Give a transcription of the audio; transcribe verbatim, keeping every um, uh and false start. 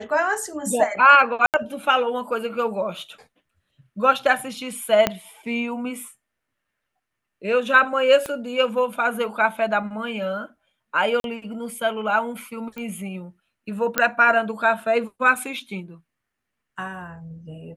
Qual é assim, uma série? Ah, agora tu falou uma coisa que eu gosto. Gosto de assistir séries, filmes. Eu já amanheço o dia, eu vou fazer o café da manhã, aí eu ligo no celular um filmezinho e vou preparando o café e vou assistindo. Ah, eu